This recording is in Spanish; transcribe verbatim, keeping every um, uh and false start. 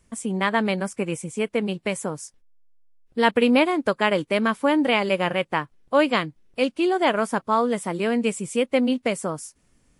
y nada menos que diecisiete mil pesos. La primera en tocar el tema fue Andrea Legarreta. Oigan, el kilo de arroz a Paul le salió en diecisiete mil pesos.